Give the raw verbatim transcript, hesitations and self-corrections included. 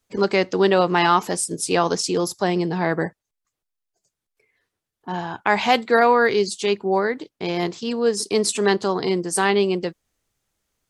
can look out the window of my office and see all the seals playing in the harbor. Uh, our head grower is Jake Ward, and he was instrumental in designing and